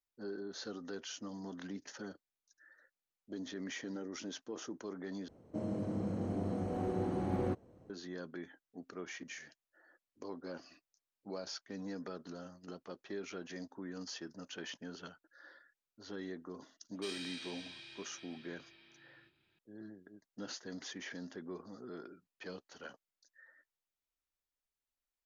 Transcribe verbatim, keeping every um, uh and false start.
serdeczną modlitwę. Będziemy się na różny sposób organizować, aby uprosić Boga łaskę nieba dla, dla papieża, dziękując jednocześnie za, za jego gorliwą posługę następcy świętego Piotra.